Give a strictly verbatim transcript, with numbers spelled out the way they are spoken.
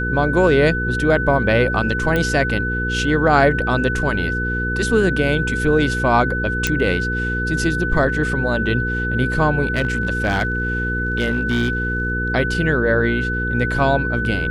Mongolia was due at Bombay on the twenty-second. She arrived on the twentieth. This was a gain to Phileas Fogg of two days since his departure from London, and he calmly entered the fact in the itineraries in the column of gain.